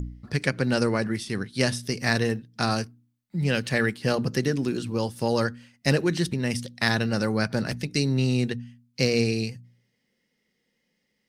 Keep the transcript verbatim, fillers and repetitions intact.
pick up another wide receiver. Yes, they added, uh, you know, Tyreek Hill, but they did lose Will Fuller, and it would just be nice to add another weapon. I think they need a